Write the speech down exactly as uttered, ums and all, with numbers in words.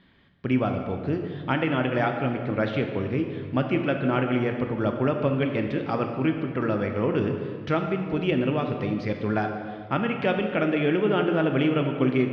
பிடிவாத போக்கு, அண்டை நாடுகளை ஆக்கிரமிக்கும் ரஷ்ய கொள்கை, மத்திய கிழக்கு நாடுகளில் ஏற்பட்டுள்ள குழப்பங்கள் என்று அவர் குறிப்பிட்டுள்ளவைகளோடு ட்ரம்பின் புதிய நிர்வாகத்தையும் சேர்த்துள்ளார். அமெரிக்காவின் கடந்த எழுபது ஆண்டுகால வெளியுறவுக் கொள்கையை